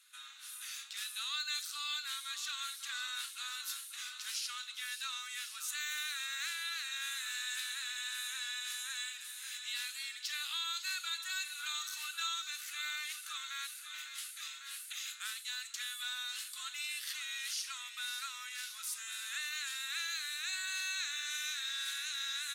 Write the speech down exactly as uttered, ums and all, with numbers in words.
گدان خانمشان کرد کشان گدای حسین، یقین که عاقبتت را خدا به خیر کند، اگر که وقت کنی خویش را برای حسین.